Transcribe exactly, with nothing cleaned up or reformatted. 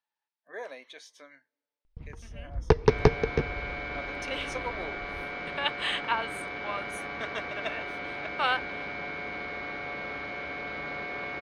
Really, just some kids mm-hmm. uh, singing on the tits of a wolf. As was the myth. But